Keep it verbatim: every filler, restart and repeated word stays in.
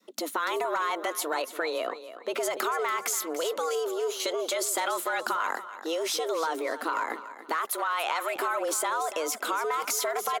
to find a ride that's right for you. Because at CarMax, we believe you shouldn't just settle for a car. You should love your car. That's why every car we sell is CarMax certified.